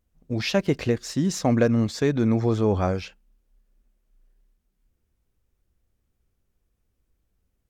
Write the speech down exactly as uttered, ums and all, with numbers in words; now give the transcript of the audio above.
où chaque éclaircie semble annoncer de nouveaux orages.